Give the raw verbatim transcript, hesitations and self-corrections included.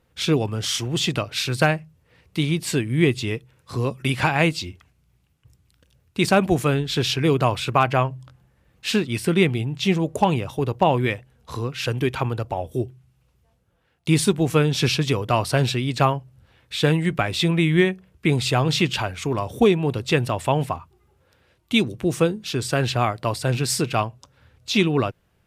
是我们熟悉的十灾、第一次逾越节和离开埃及。第三部分是十六到十八章，是以色列民进入旷野后的抱怨和神对他们的保护。第四部分是十九到三十一章，神与百姓立约，并详细阐述了会幕的建造方法。第五部分是三十二到三十四章，记录了